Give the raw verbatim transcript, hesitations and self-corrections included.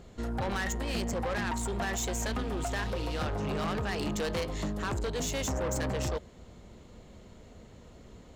با مجموع اعتبار افزون بر ششصد و نوزده میلیارد ریال و ایجاد هفتاد و شش فرصت شغل